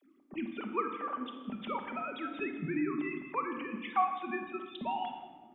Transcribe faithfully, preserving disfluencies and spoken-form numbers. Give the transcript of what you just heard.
In simpler terms, the tokenizer takes video game footage and chops it into small